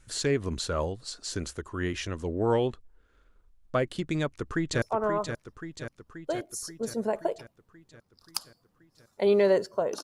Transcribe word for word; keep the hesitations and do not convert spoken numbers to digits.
saved themselves since the creation of the world by keeping up the pretense, the pretense, the pretense, the pretense, the pretense, the pretense, listen for that click. And you know that it's closed.